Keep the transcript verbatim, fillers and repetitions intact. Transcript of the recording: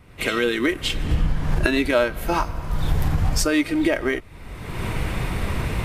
get really rich. And you go, fuck, so you can get rich.